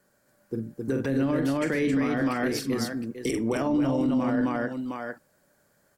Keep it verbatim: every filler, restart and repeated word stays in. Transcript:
The, the, the Bernard's, Bernard's trademark, trademark is, is a well-known mark. mark.